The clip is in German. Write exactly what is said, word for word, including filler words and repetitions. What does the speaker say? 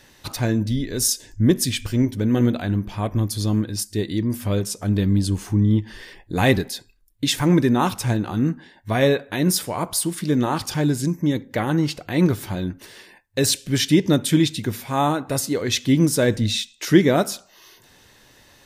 Nachteilen, die es mit sich bringt, wenn man mit einem Partner zusammen ist, der ebenfalls an der Misophonie leidet. Ich fange mit den Nachteilen an, weil eins vorab, so viele Nachteile sind mir gar nicht eingefallen. Es besteht natürlich die Gefahr, dass ihr euch gegenseitig triggert.